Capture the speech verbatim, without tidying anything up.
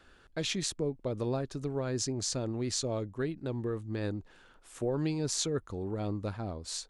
As she spoke, by the light of the rising sun, we saw a great number of men forming a circle round the house.